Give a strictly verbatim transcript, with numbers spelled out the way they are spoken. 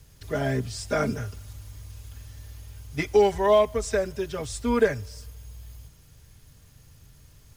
prescribed standard. The overall percentage of students